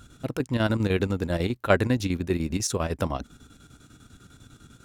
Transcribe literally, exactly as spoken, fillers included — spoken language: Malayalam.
യഥാർത്ഥ ജ്ഞാനം നേടുന്നതിനായി കഠിന ജീവിതരീതി സ്വായത്തമാക്കി.